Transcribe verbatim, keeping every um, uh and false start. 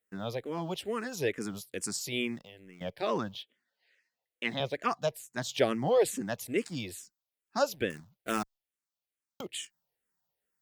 And I was like, well, which one is it? Because it was it's a scene in the uh, college. And I was like, oh, that's that's John Morrison. That's Nikki's husband. Uh, coach.